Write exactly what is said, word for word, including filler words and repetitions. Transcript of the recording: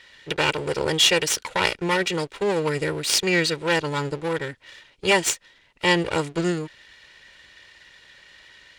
about a little and showed us a quiet marginal pool where there were smears of red along the border. Yes, and of blue.